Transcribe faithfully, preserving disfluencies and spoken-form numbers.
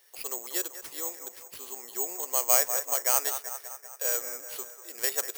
so eine weirde Beziehung mit zu so einem Jungen und man weiß erstmal gar nicht, ähm, zu, in welcher Beziehung